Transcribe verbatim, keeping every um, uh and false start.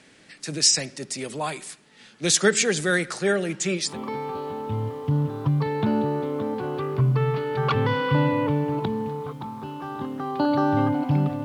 to the sanctity of life. The scriptures very clearly teach that.